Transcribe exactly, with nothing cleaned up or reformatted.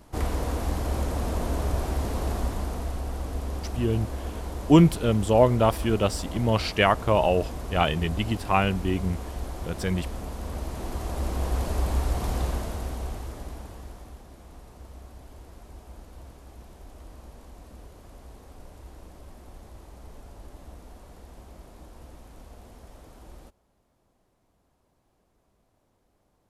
spielen und ähm, sorgen dafür, dass sie immer stärker auch ja, in den digitalen Wegen letztendlich